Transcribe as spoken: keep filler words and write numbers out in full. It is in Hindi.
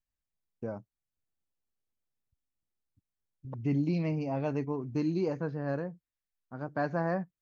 क्या? दिल्ली में ही अगर देखो, दिल्ली ऐसा शहर है, अगर पैसा है